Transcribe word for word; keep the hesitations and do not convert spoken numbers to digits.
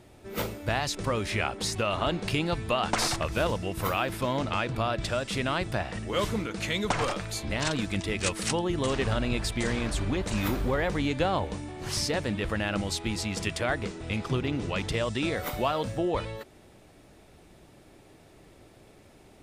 Bass Pro Shops, the Hunt King of Bucks. Available for iPhone, iPod Touch, and iPad. Welcome to King of Bucks. Now you can take a fully loaded hunting experience with you wherever you go. Seven different animal species to target, including white-tailed deer, wild boar,